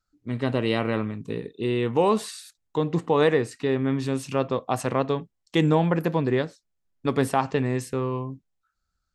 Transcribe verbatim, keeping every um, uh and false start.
Me encantaría realmente. Eh, vos, con tus poderes que me mencionaste hace rato, hace rato, ¿qué nombre te pondrías? ¿No pensaste en eso?